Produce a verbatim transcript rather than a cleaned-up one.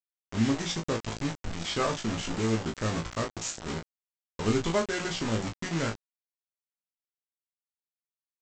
אני מגיש את התוכנית פגישה שמשודרת בכאן אחת עשרה, אבל לטובת אלה שמעדיפים